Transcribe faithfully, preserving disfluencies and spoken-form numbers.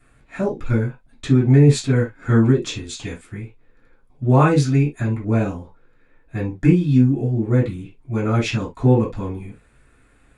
Help her to administer her riches, Geoffrey, wisely and well, and be you all ready when I shall call upon you.